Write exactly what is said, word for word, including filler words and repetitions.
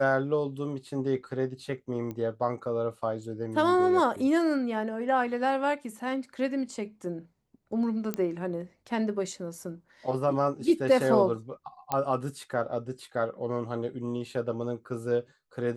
değerli olduğum için değil, kredi çekmeyeyim diye, bankalara faiz ödemeyeyim Tamam diye ama yapıyorum. inanın yani öyle aileler var ki sen kredi mi çektin? Umurumda değil hani kendi başınasın. O zaman Git işte şey defol. olur, bu- a- adı çıkar, adı çıkar. Onun hani ünlü iş adamının kızı kredi